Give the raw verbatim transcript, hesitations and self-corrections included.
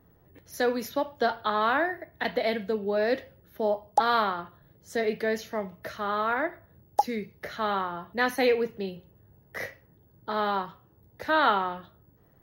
So we swap the R at the end of the word for R. So it goes from car to car. Now say it with me. K, R, car.